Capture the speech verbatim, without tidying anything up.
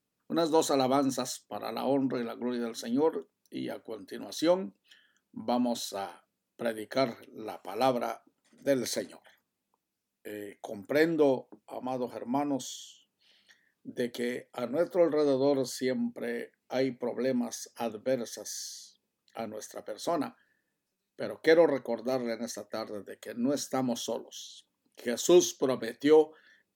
unas dos alabanzas para la honra y la gloria del Señor, y a continuación vamos a predicar la palabra del Señor. Eh, comprendo, amados hermanos, de que a nuestro alrededor siempre hay problemas adversas a nuestra persona, pero quiero recordarle en esta tarde de que no estamos solos. Jesús prometió